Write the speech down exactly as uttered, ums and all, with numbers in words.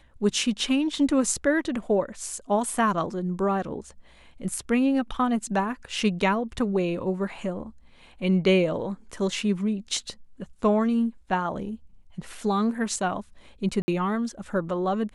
which she changed into a spirited horse, all saddled and bridled, and springing upon its back, she galloped away over hill and dale till she reached the thorny valley, and flung herself into the arms of her beloved